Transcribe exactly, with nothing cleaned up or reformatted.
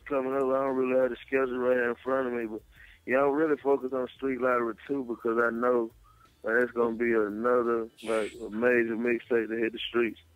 coming up. I don't really have the schedule right here in front of me, but yeah, I'm really focused on Street Lottery two because I know like, it's gonna be another like a major mixtape to hit the streets.